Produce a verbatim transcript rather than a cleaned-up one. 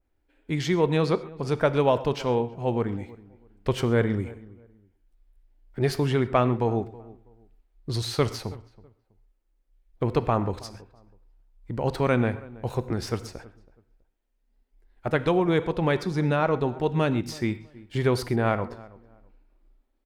Ich život neodzrkadľoval to, čo hovorili, to, čo verili. A neslúžili Pánu Bohu zo srdcom. Lebo to Pán Boh chce. Iba otvorené, ochotné srdce. A tak dovoľuje potom aj cudzým národom podmaniť si židovský národ.